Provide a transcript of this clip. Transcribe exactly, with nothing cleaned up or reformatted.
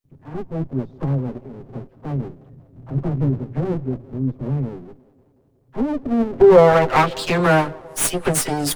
I think we saw it in portrayed. I thought he was a very good Bruce Wayne. I don't think there were like off-camera sequences